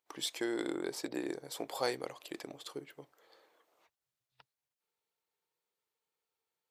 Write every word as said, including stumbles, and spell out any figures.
plus que à ses dé à son prime alors qu'il était monstrueux, tu vois?